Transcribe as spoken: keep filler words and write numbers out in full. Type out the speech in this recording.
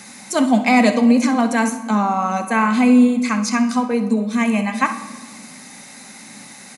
ส่วนของแอร์เดี๋ยวตรงนี้ทางเราจะเอ่อจะให้ทางช่างเข้าไปดูให้นะคะ